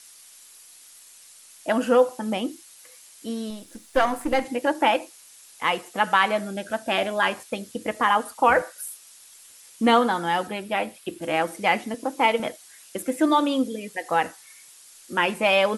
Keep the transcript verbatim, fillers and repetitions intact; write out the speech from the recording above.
É um jogo também. E tu, tu é um auxiliar de necrotério. Aí tu trabalha no necrotério lá e tu tem que preparar os corpos. Não, não, não é o Graveyard Keeper, é auxiliar de necrotério mesmo. Eu esqueci o nome em inglês agora. Mas é o,